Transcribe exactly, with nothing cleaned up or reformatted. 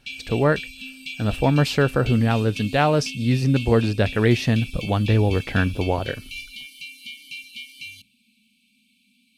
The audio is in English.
to work. I'm a former surfer who now lives in Dallas, using the board as decoration, but one day will return to the water.